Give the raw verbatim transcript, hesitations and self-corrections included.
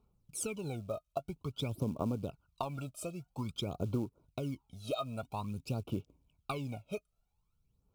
ꯑꯃ꯭ꯔꯤꯠꯁꯔꯗ ꯂꯩꯕ ꯑꯄꯤꯛꯄ ꯆꯥꯐꯝ ꯑꯃꯗ ꯑꯃ꯭ꯔꯤꯠꯁꯔꯤ ꯀꯨꯜꯆꯥ ꯑꯗꯨ ꯑꯩ ꯌꯥꯝꯅ ꯄꯥꯝꯅ ꯆꯥꯈꯤ꯫ ꯑꯩꯅ ꯍꯦꯛ